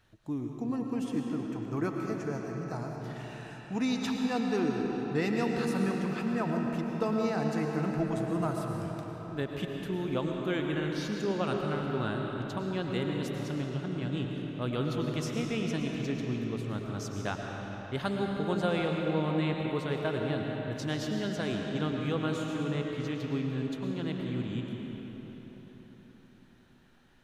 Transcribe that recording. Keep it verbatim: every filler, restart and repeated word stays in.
그 꿈을 꿀 수 있도록 좀 노력해 줘야 됩니다. 우리 청년들 네 명, 다섯 명 중 한 명은 빚더미에 앉아있다는 보고서도 나왔습니다. 네, 비투 영끌이라는 신조어가 나타나는 동안 청년 네 명에서 다섯 명 중 한 명이 연소득의 세 배 이상의 빚을 지고 있는 것으로 나타났습니다. 한국보건사회연구원의 보고서에 따르면 지난 십 년 사이 이런 위험한 수준의 빚을 지고 있는 청년의 비율이